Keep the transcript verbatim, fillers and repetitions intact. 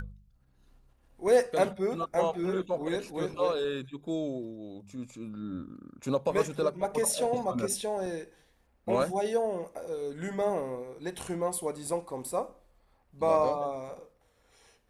Ouais, un peu, Tu n'as un pas appris le peu, ouais, contexte ouais, là ouais. et du coup, tu, tu, tu n'as pas Mais rajouté la ma composante question, ma additionnelle. question est, en Ouais, voyant euh, l'humain, euh, l'être humain soi-disant comme ça, d'accord. bah,